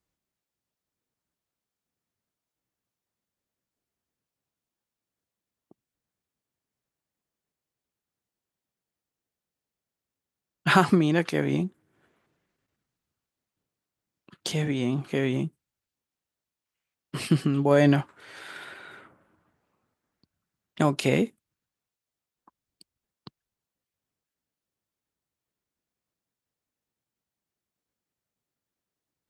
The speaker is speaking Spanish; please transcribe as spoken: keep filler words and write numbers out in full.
Ah, mira, qué bien, qué bien, qué bien. Bueno, ok.